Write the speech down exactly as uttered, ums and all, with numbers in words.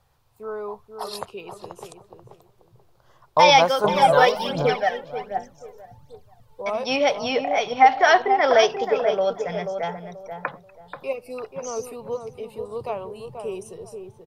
through through cases. Oh, hey, I got this by YouTuber. What? You you you have to open the lake to get the Lord Sinister. Yeah, if you you know if you look if you look at elite cases.